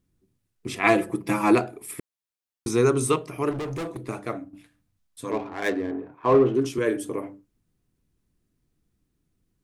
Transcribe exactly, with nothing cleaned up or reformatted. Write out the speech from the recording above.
مش عارف كنت هلا زي ده بالظبط، حوار الباب ده كنت هكمل بصراحة عادي يعني، حاول ما اشغلش بالي بصراحة.